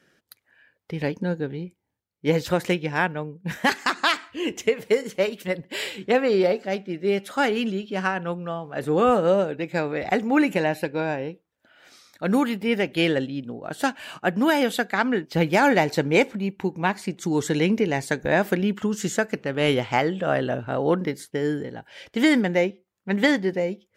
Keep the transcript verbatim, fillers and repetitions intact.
Det er der ikke noget at gøre ved. Jeg tror slet ikke, jeg har nogen. Det ved jeg ikke, men jeg ved jeg ikke rigtigt. Det jeg tror jeg egentlig ikke, jeg har nogen norm. Altså, åh, åh, det kan jo være, alt muligt kan lade sig gøre, ikke? Og nu er det det, der gælder lige nu. Og, så, og nu er jeg jo så gammel, så jeg vil altså med på de Puk Maxi-ture, så længe det lader sig gøre, for lige pludselig, så kan der være, at jeg halter, eller har ondt et sted, eller det ved man da ikke. Man ved det da ikke.